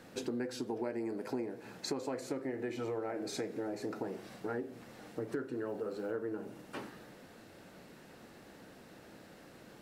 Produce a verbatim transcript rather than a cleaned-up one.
Just a mix of the wetting and the cleaner. So it's like soaking your dishes overnight in the sink. They're nice and clean, right? My thirteen-year-old does that every night.